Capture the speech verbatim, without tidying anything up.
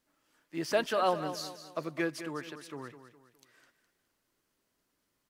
The essential elements of a good stewardship story.